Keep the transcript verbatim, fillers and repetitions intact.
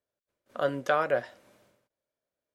An dara